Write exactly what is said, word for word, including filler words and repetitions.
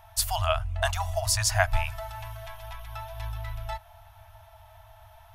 It's fuller, and your horse is happy.